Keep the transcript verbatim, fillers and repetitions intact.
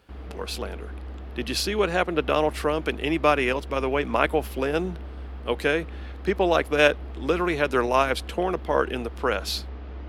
or slander. Did you see what happened to Donald Trump and anybody else, by the way? Michael Flynn, okay? People like that literally had their lives torn apart in the press.